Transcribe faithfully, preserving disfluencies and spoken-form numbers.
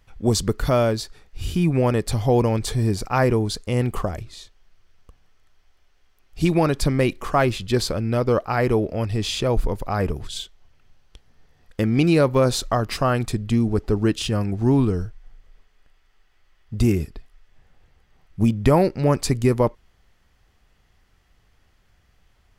was because he wanted to hold on to his idols in Christ. He wanted to make Christ just another idol on his shelf of idols. And many of us are trying to do what the rich young ruler did. We don't want to give up